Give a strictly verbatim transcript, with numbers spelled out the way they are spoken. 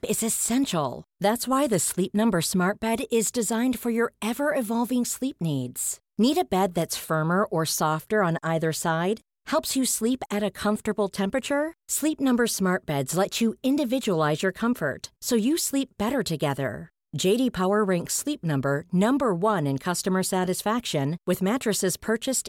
is essential. That's why the Sleep Number Smart Bed is designed for your ever-evolving sleep needs. Need a bed that's firmer or softer on either side? Helps you sleep at a comfortable temperature? Sleep Number Smart Beds let you individualize your comfort, so you sleep better together. J D Power ranks Sleep Number number one in customer satisfaction with mattresses purchased